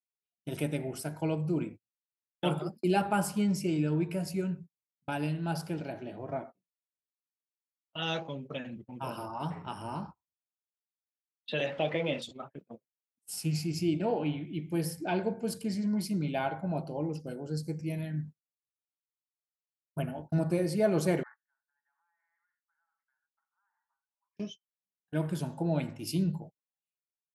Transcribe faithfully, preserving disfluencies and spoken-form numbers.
el que te gusta Call of Duty. Porque Ajá. la paciencia y la ubicación valen más que el reflejo rápido. Ah, comprendo, comprendo. Ajá, ajá. Se destaca en eso más que todo. Sí, sí, sí, no, y, y pues algo pues que sí es muy similar como a todos los juegos es que tienen, bueno, como te decía, los héroes, creo que son como veinticinco.